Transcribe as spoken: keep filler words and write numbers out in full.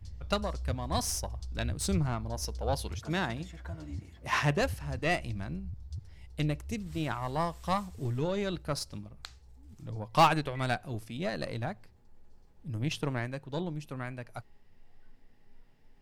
تعتبر كمنصة، لأن اسمها منصة تواصل اجتماعي، هدفها دائما انك تبني علاقة ولويال كاستمر، اللي هو قاعدة عملاء أوفياء لإلك، انهم يشتروا من عندك وضلوا يشتروا من عندك أكثر.